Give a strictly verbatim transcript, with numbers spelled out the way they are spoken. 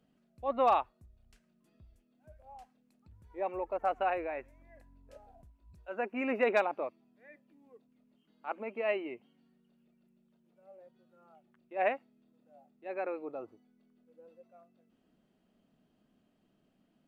ओ दुआ, ये हम लोग का चाचा है गाइस। अच्छा की लिख जाए खाना तो हाथ में क्या है ये? क्या है? क्या करोगे कुदाल से?